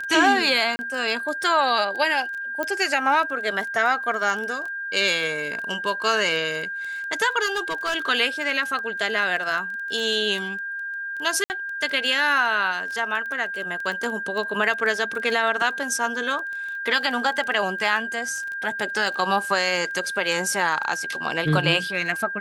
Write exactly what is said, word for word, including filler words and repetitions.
Todo bien, todo bien. Justo, bueno, justo te llamaba porque me estaba acordando eh, un poco de... Me estaba acordando un poco del colegio y de la facultad, la verdad. Y no sé, te quería llamar para que me cuentes un poco cómo era por allá, porque la verdad, pensándolo, creo que nunca te pregunté antes respecto de cómo fue tu experiencia, así como en el Ujú. colegio y en la facultad.